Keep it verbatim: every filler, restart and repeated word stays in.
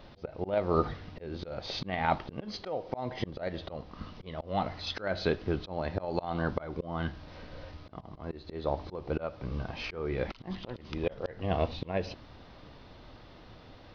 that lever is uh, snapped, and it still functions. I just don't, you know, want to stress it because it's only held on there by one. Um, one of these days I'll flip it up and uh, show you. Actually, I can do that right now. It's nice.